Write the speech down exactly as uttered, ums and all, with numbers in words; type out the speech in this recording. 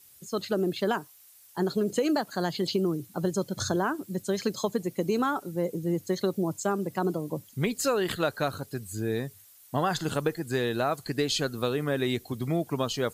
יסוד של הממשלה. אנחנו נמצאים בהתחלה של שינוי, אבל זאת התחלה, וצריך לדחוף את זה קדימה, וזה צריך להיות מועצם בכמה דרגות. מי צריך לקחת את זה, ממש לחבק את זה אליו, כדי שהדברים האלה יקודמו, כלומר שיהפכו